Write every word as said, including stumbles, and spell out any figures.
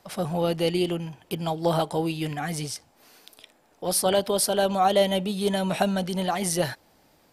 فهو دليل إن الله قوي عزيز. والصلاة والسلام على نبينا محمد العزة